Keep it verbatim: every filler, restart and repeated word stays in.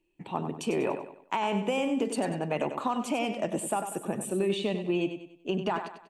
upon material, and then determine the metal content of the subsequent solution with induct